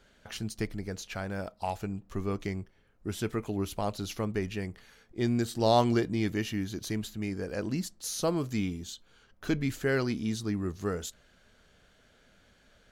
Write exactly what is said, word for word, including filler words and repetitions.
actions taken against China, often provoking reciprocal responses from Beijing. In this long litany of issues, it seems to me that at least some of these could be fairly easily reversed.